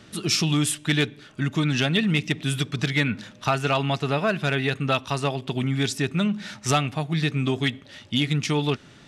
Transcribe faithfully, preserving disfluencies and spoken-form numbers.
үш жыл өсіп келеді. Үлкені Жанел мектепті үздік бітірген. Қазір Алматыдағы Әл-Фараби атындағы Қазақ ұлттық университетінің заң факультетінде оқиды. Екінші ұлы